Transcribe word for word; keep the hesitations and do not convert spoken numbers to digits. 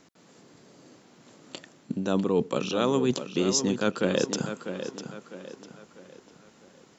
добро пожаловать песня какая то